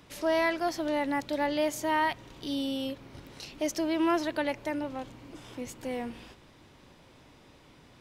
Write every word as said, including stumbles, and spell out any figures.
Fue algo sobre la naturaleza y estuvimos recolectando este